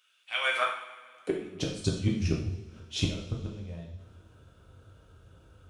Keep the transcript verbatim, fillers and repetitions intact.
However, being just as usual, she opened them again.